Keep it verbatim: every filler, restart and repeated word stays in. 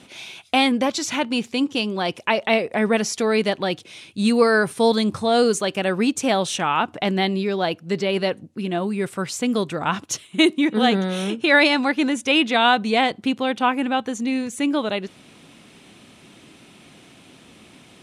And that just had me thinking, like, I, I, I read a story that, like, you were folding clothes, like, at a retail shop, and then you're, like, the day that, you know, your first single dropped, and you're mm-hmm. like, here I am working this day job, yet people are talking about this new single that I just...